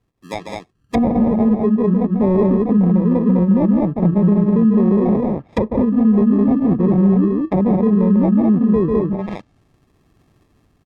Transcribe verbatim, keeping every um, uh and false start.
Vâng vâng.